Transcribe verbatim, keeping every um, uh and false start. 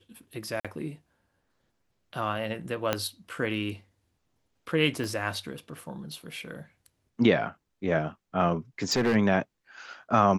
exactly. Uh, and it, it was pretty, pretty disastrous performance for sure. Yeah, yeah. Um, considering that, um,